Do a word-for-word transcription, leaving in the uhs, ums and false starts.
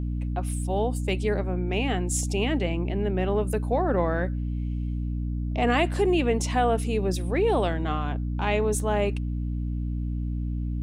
a full figure of a man standing in the middle of the corridor. And I couldn't even tell if he was real or not. I was like,